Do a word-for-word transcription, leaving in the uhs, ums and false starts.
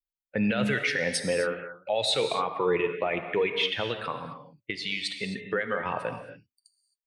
Another transmitter, also operated by Deutsche Telekom, is used in Bremerhaven.